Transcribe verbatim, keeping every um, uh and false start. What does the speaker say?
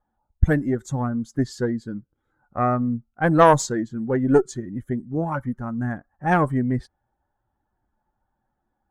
plenty of times this season um, and last season where you looked at it and you think, why have you done that? How have you missed?